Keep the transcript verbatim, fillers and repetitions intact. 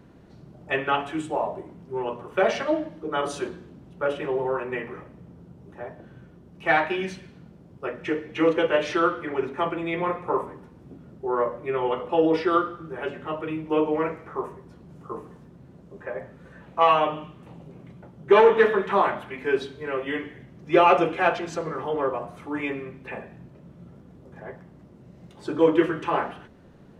and not too sloppy. You want to look professional, but not a suit, especially in a lower end neighborhood. Okay? Khakis, like Joe's got that shirt, you know, with his company name on it, perfect. Or a, you know, like a polo shirt that has your company logo on it, perfect, perfect. Okay? Um, go at different times because you know you're, the odds of catching someone at home are about three in ten. Okay? So go at different times.